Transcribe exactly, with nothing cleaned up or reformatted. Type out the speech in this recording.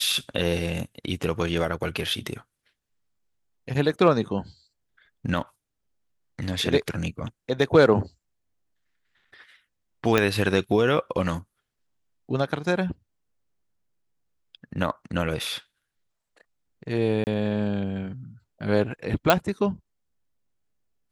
eh, y te lo puedes llevar a cualquier sitio. Es electrónico. No, no es Es de, electrónico. es de cuero. Puede ser de cuero o no. Una cartera. No, no lo es. Eh, a ver, ¿es plástico?